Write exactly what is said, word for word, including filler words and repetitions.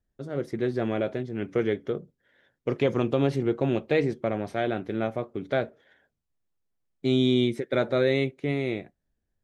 a ver si les llama la atención el proyecto, porque de pronto me sirve como tesis para más adelante en la facultad. Y se trata de que